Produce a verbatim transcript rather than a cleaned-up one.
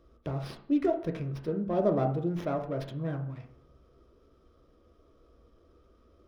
Thus we got to Kingston by the London and South Western Railway.